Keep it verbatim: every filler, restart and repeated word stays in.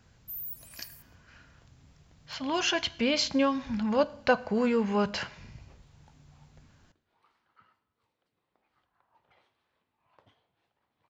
Слушать песню вот такую вот.